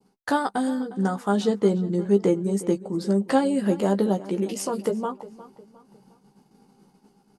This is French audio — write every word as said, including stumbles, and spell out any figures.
Quand un enfant, j'ai des neveux, des nièces, des cousins, quand ils regardent la télé, ils sont tellement